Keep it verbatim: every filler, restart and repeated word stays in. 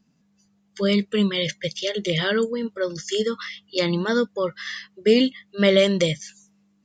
Fue el primer especial de Halloween producido y animado por Bill Melendez.